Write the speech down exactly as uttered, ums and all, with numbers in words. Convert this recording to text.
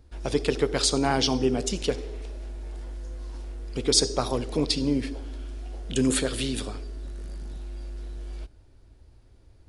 avec quelques personnages emblématiques, mais que cette parole continue de nous faire vivre.